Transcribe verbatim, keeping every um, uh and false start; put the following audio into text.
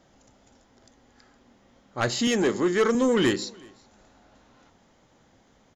афина вы вернулись